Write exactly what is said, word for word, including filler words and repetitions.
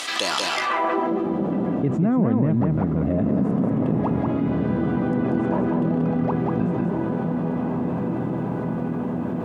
down. down. It's now or never, knucklehead.